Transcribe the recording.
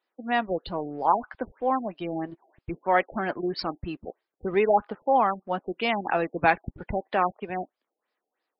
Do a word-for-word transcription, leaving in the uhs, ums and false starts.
Remember to lock the form again before I turn it loose on people. To relock the form, once again, I would go back to Protect Document,